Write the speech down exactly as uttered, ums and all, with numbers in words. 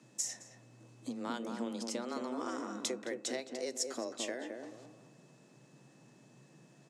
今日本に必要なのは to protect its culture